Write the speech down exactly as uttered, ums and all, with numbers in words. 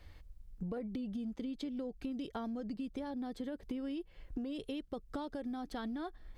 बड्डी गिनतरी च लोकें दी आमद गी ध्याना च रखदे होई, में एह् पक्का करना चाह्न्नां